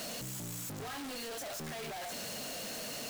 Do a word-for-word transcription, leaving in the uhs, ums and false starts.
one million subscribers.